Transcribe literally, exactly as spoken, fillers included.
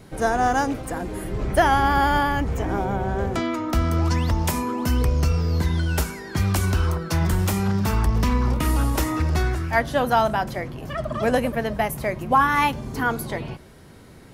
짜라란 짠, 짠, 짠. Our show's all about turkey. We're looking for the best turkey. Why Tom's Turkey?